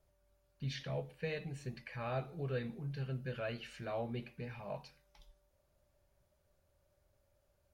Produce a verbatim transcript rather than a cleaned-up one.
Die Staubfäden sind kahl oder im unteren Bereich flaumig behaart.